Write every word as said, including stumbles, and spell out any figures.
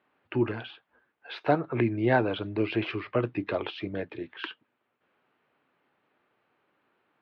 obertures estan alineades en dos eixos verticals simètrics.